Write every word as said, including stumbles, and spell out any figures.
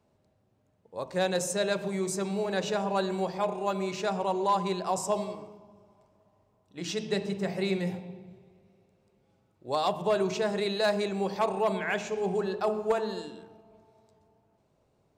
وكان السلف يسمون شهر المحرم شهر الله الأصم لشدة تحريمه، وأفضل شهر الله المحرم عشره الأول،